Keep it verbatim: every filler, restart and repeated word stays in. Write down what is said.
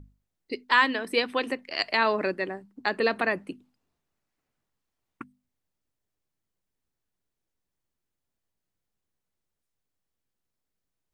Sí. Ah, no, si es fuerte, eh, ahórratela, hátela para ti.